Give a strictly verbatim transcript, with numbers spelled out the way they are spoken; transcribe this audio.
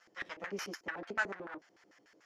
tarjeta y sistemática de nuevo.